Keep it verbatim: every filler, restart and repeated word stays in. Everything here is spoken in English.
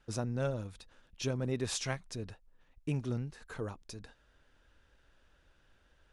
was unnerved, Germany distracted, England corrupted.